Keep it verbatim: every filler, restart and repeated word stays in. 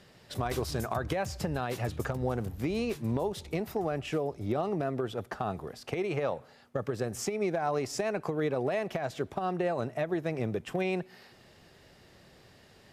Michelson, our guest tonight has become one of the most influential young members of Congress. Katie Hill represents Simi Valley, Santa Clarita, Lancaster, Palmdale, and everything in between.